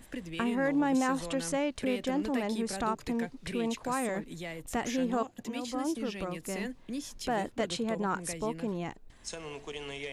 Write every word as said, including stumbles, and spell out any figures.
I heard my master say to a gentleman who stopped him to inquire that he hoped no bones were broken, but that she had not spoken yet.